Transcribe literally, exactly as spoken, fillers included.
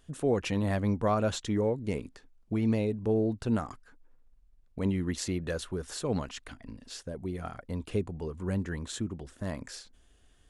Fortune having brought us to your gate, we made bold to knock, when you received us with so much kindness that we are incapable of rendering suitable thanks.